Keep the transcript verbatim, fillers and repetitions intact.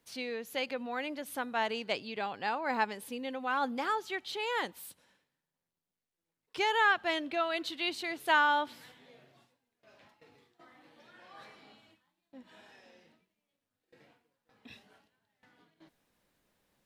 to say good morning to somebody that you don't know or haven't seen in a while, now's your chance. Get up and go introduce yourself.